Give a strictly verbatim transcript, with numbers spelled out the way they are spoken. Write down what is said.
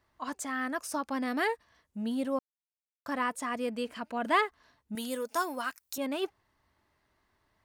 अचानक सपनामा मेरो शङ्कराचार्य देखा पर्दा मेरो त वाक्य नै...